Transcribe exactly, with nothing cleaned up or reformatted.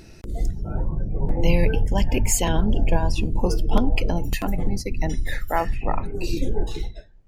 Their eclectic sound draws from post-punk, electronic music, and krautrock.